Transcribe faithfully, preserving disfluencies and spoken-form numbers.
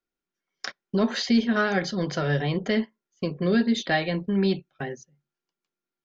Noch sicherer als unsere Rente sind nur die steigenden Mietpreise.